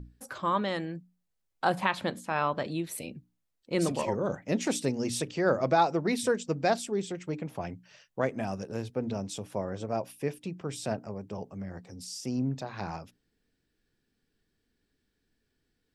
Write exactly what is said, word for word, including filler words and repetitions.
common attachment style that you've seen in the secure. world? Interestingly secure. About the research, the best research we can find right now that has been done so far is about fifty percent of adult Americans seem to have